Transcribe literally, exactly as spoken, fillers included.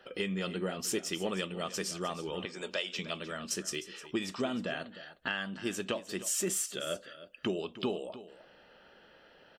in the underground city, one of the underground cities around the world. He's in the Beijing underground city with his granddad and his adopted sister, Dor Dor.